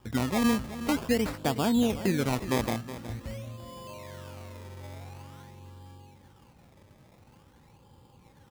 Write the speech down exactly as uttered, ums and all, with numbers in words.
з ногами после расставания или развода.